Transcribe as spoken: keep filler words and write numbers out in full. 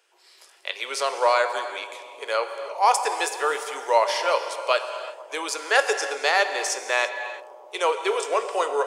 And he was on Raw every week. You know, Austin missed very few Raw shows, but there was a method to the madness in that, you know, there was one point where